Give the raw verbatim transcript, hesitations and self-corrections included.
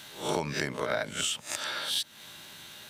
contemporáneos.